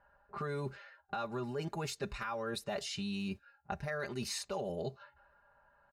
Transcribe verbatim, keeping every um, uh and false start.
crew uh, relinquished the powers that she apparently stole.